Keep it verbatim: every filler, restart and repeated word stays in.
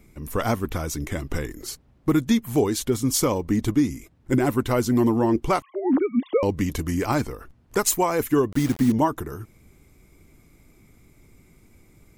for advertising campaigns. But a deep voice doesn't sell B two B, and advertising on the wrong platform doesn't sell B two B either. That's why if you're a B two B marketer,